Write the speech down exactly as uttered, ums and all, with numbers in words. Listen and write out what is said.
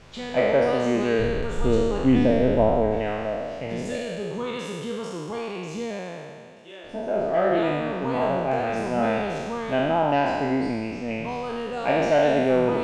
I trust the user to reset the volume now. And you say that the greatest and give us the ratings, yeah. Since I was already in modified design, and I'm not mass producing these things, I decided to go